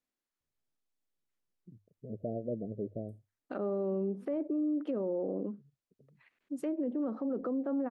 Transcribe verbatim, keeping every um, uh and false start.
Làm sao bên bạn thì sao? Ờ, sếp kiểu sếp nói chung là không được công tâm